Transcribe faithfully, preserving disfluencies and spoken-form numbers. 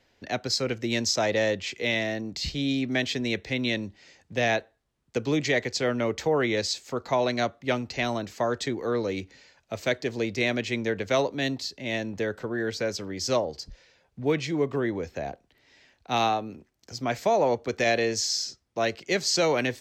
episode of The Inside Edge, and he mentioned the opinion that the Blue Jackets are notorious for calling up young talent far too early, effectively damaging their development and their careers as a result. Would you agree with that? Um, because my follow-up with that is, like, if so, and if